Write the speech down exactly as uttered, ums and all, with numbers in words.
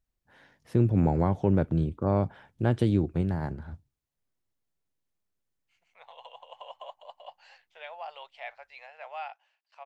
ซึ่งผมมองว่าคนแบบนี้ก็น่าจะอยู่ไม่นานครับ โอ้โหแสดงว่าวาโลแคนเขาจริงนะแสดงว่าเขา